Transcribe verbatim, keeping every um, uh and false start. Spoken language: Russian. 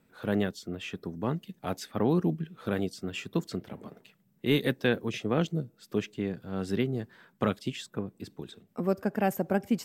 хранятся на счету в банке, а цифровой рубль хранится на счету в Центробанке. И это очень важно с точки зрения практического использования. Вот как раз о практическом